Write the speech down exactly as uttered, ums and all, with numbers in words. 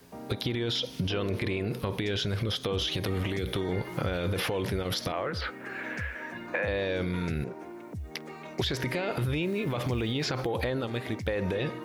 Ο κύριος John Green, ο οποίος είναι γνωστός για το βιβλίο του uh, The Fault in Our Stars, ε, ουσιαστικά δίνει βαθμολογίες από ένα μέχρι πέντε